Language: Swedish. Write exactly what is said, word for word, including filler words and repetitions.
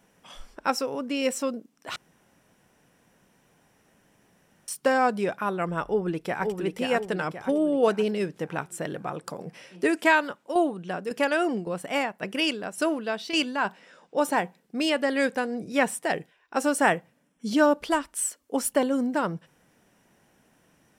Alltså, och det är så... Stödjer ju alla de här olika aktiviteterna olika, på olika. din uteplats eller balkong. Du kan odla, du kan umgås, äta, grilla, sola, chilla. Och så här, med eller utan gäster. Alltså så här, gör plats och ställ undan.